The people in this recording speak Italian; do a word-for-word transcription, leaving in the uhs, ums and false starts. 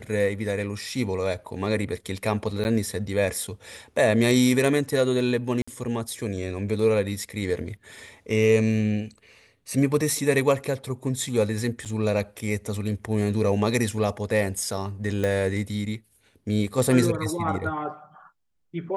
per evitare lo scivolo, ecco, magari perché il campo da tennis è diverso. Beh, mi hai veramente dato delle buone informazioni e non vedo l'ora di iscrivermi. Ehm, Se mi potessi dare qualche altro consiglio, ad esempio sulla racchetta, sull'impugnatura o magari sulla potenza del- dei tiri, mi- cosa mi Allora, sapresti dire? guarda, ti